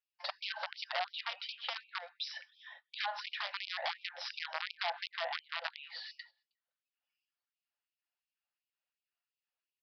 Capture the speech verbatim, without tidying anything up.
and twenty youth groups concentrating their efforts in North Africa and the Middle East.